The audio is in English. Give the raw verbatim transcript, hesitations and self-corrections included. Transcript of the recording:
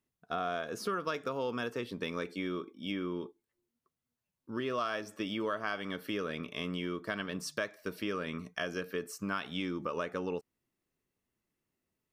uh, it's sort of like the whole meditation thing. Like you, you realize that you are having a feeling and you kind of inspect the feeling as if it's not you, but like a little